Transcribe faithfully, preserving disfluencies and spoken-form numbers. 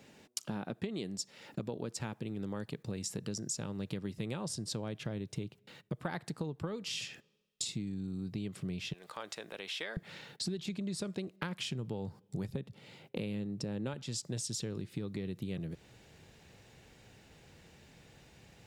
uh, opinions about what's happening in the marketplace that doesn't sound like everything else. And so I try to take a practical approach to the information and content that I share so that you can do something actionable with it and uh, not just necessarily feel good at the end of it.